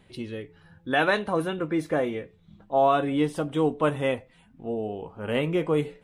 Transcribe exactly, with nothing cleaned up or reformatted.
चीज है, eleven thousand rupees का है ये। और ये सब जो ऊपर है वो रहेंगे कोई